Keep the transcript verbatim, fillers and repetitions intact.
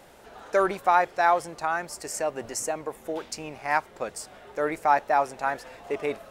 thirty-five thousand times to sell the December fourteen half puts. thirty-five thousand times. They paid